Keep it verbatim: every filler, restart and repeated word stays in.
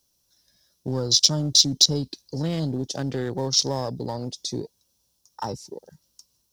was trying to take land which under Welsh law belonged to Ifor.